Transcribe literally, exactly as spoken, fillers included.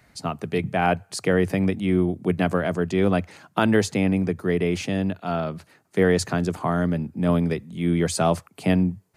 It's not the big, bad, scary thing that you would never, ever do. Like understanding the gradation of various kinds of harm and knowing that you yourself can